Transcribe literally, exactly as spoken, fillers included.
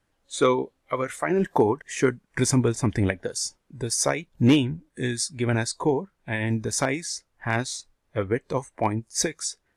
So our final code should resemble something like this. The site name is given as core and the size has a width of zero point six